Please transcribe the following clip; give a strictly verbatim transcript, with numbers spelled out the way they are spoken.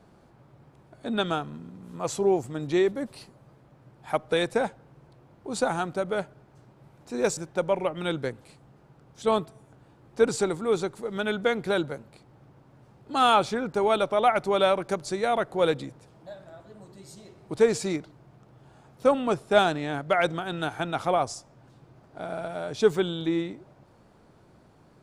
إنما مصروف من جيبك حطيته وساهمت به، تيسر التبرع من البنك. شلون ترسل فلوسك من البنك للبنك، ما شلت ولا طلعت ولا ركبت سيارك ولا جيت. نعم عظيم وتيسير وتيسير. ثم الثانية بعد ما ان حنا خلاص آه شوف اللي